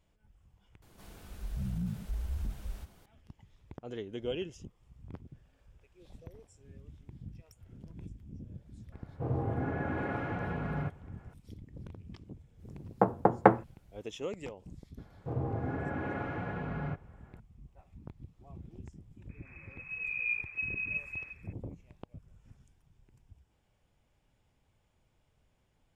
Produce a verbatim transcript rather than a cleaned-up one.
Андрей, договорились? Такие вот колодцы очень часто много снижаются. А это человек делал?